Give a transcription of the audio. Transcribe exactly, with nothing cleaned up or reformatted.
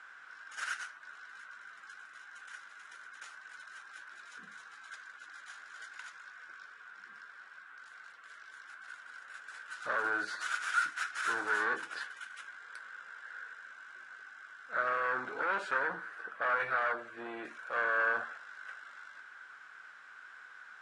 That was over it. And also, I have the uh,